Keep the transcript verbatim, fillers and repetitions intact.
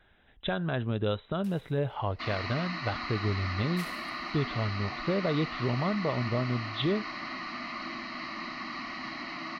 چند مجموعه داستان مثل ها کردن، وقت گل می، دو تا نقطه و یک رمان با عنوان ج